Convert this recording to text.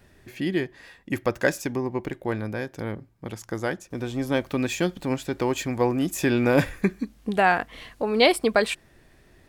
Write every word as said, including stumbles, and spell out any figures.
в эфире, и в подкасте было бы прикольно, да, это рассказать. Я даже не знаю, кто начнет, потому что это очень волнительно. Да, у меня есть небольшой